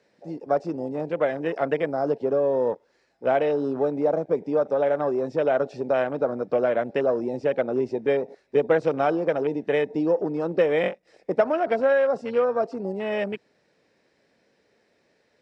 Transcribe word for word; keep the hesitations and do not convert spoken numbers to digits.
Sí, Baxi Núñez, entre paréntesis, antes que nada les quiero dar el buen día respectivo a toda la gran audiencia de la R ochocientos A M, también a toda la gran teleaudiencia del canal diecisiete de Personal y el canal veintitrés de Tigo Unión T V. Estamos en la casa de Basilio Baxi Núñez.